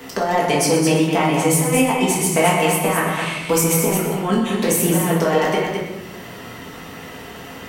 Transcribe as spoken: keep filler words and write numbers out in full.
toda la atención médica necesaria y se espera que esta, pues este pulmón reciba toda la atención.